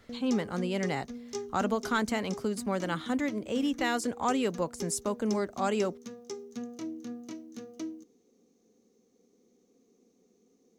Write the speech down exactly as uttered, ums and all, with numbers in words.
entertainment on the internet. Audible content includes more than one hundred eighty thousand audiobooks and spoken word audio